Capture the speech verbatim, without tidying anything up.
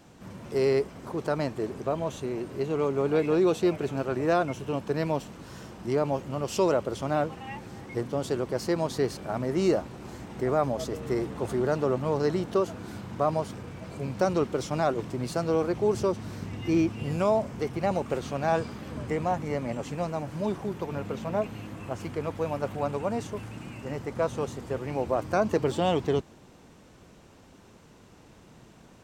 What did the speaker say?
Eh, justamente, vamos, eh, eso lo, lo, lo digo siempre, es una realidad, nosotros no tenemos, digamos, no nos sobra personal, entonces lo que hacemos es, a medida que vamos este, configurando los nuevos delitos, vamos juntando el personal, optimizando los recursos y no destinamos personal de más ni de menos, sino andamos muy justo con el personal, así que no podemos andar jugando con eso. En este caso este, reunimos bastante personal, usted lo